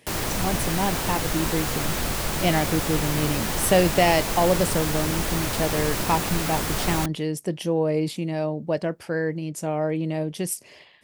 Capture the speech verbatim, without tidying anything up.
once a month have a debriefing in our group leader meeting so that all of us are learning from each other, talking about the challenges, the joys, you know, what our prayer needs are, you know, just